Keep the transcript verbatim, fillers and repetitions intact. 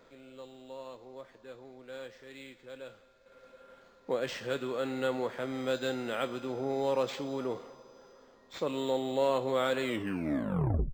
إلا الله وحده لا شريك له وأشهد أن محمدًا عبده ورسوله صلى الله عليه وسلم.